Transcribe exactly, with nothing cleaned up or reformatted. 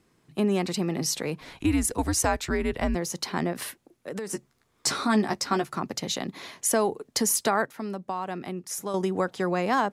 in the entertainment industry. It is oversaturated, and there's a ton of there's a ton, a ton of competition. So to start from the bottom and slowly work your way up